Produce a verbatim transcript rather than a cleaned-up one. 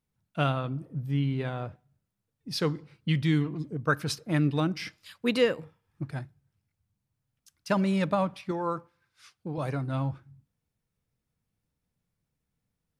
Um, the uh, so you do breakfast and lunch? We do. Okay. Tell me about your, oh, I don't know,